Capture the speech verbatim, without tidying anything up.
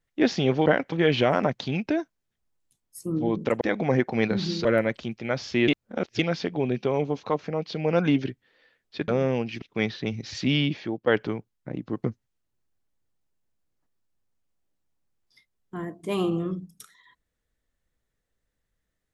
E assim, eu vou perto viajar na quinta, vou Sim. trabalhar. Tem alguma recomendação? Uhum. Trabalhar na quinta e na sexta, assim na segunda, então eu vou ficar o final de semana livre. Você dá onde conhecer em Recife ou perto aí por. Ah, tenho.